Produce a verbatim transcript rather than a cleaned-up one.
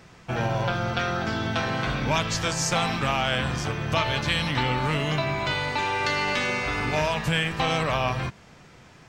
Watch the sunrise above it in your room. Wallpaper on